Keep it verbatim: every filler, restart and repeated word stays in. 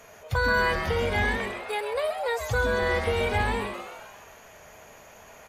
பார்க்கிறாய், என்னென்ன சொல்கிறாய்?